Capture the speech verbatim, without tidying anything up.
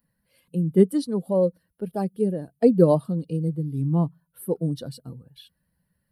En dit is nogal partykeer 'n uitdaging en 'n dilemma vir ons as ouers.